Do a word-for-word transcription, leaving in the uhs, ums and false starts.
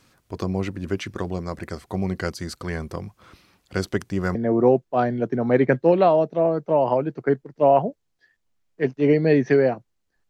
potom môže byť väčší problém napríklad v komunikácii s klientom. Respektíve... En Europa, en Latinoamérica, en todos lados he trabajado, le toca ir por trabajo. Él llega y me dice, vea,